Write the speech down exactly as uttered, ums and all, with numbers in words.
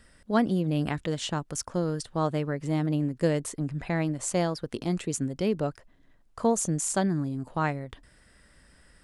One evening after the shop was closed, while they were examining the goods and comparing the sales with the entries in the daybook, Coulson suddenly inquired,